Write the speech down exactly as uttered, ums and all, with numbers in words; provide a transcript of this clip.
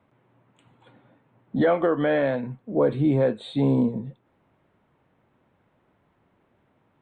Younger man what he had seen.